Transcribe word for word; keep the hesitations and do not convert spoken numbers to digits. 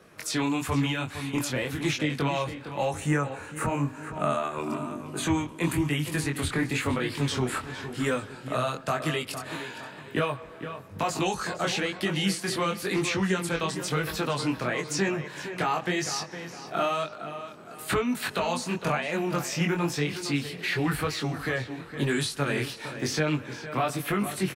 Und von mir in Zweifel gestellt, aber auch hier von, äh, so empfinde ich das etwas kritisch vom Rechnungshof hier äh, dargelegt. Ja, was noch erschreckend ist, das war im Schuljahr zweitausendzwölf zweitausenddreizehn gab es äh, fünftausenddreihundertsiebenundsechzig Schulversuche in Österreich. Das sind quasi fünfzig